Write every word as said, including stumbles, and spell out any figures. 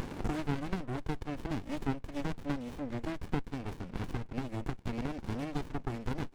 그러려면 모터 트롯은 이 전투기가 지난 이십육 일 추격한 것은 러시아 군의 요격 때문은 아닌 것으로 보인다며